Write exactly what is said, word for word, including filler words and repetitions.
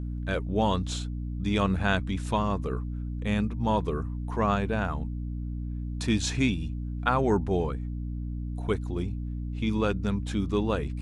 At once the unhappy father and mother cried out, "'Tis he, our boy!" Quickly he led them to the lake.